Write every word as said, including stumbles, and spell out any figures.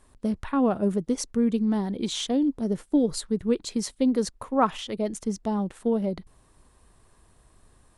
Their power over this brooding man is shown by the force with which his fingers crush against his bowed forehead.